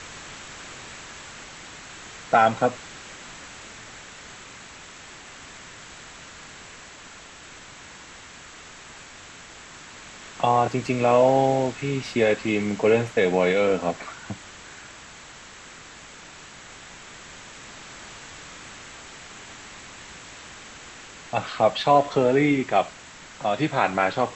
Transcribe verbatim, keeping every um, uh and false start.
ตามครับอ่าจริงๆแล้วพี่เชียร์ทีม Golden State Warrior ครับอ่ะครับชอบเคอรี่กับเอ่อที่ผ่านมาชอบ